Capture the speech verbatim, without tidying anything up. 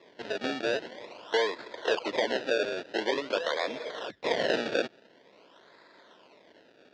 Escuchamos el fútbol en catalán.